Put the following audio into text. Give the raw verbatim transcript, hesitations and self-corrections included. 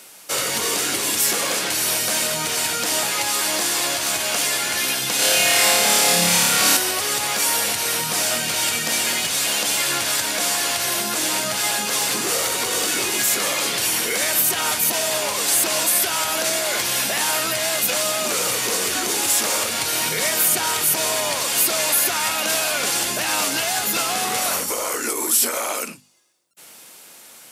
Revolution!